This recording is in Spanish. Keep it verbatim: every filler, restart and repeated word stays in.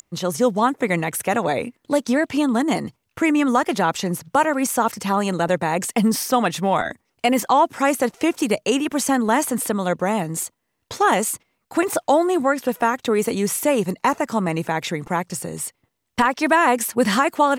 you'll want for your next getaway, like European linen, premium luggage options, buttery soft Italian leather bags, and so much more. And is all priced at fifty to eighty percent less than similar brands. Plus, Quince only works with factories that use safe and ethical manufacturing practices. Pack your bags with high-quality